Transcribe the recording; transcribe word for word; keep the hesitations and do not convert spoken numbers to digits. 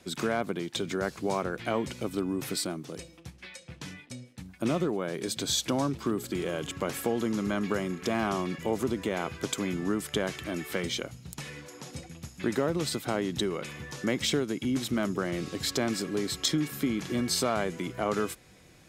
is gravity to direct water out of the roof assembly. Another way is to storm-proof the edge by folding the membrane down over the gap between roof deck and fascia. Regardless of how you do it, make sure the eaves membrane extends at least two feet inside the outer